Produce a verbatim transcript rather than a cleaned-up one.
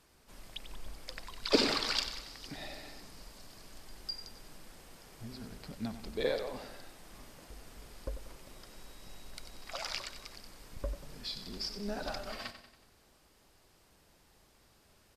He's really putting up the battle. They should use the net on him.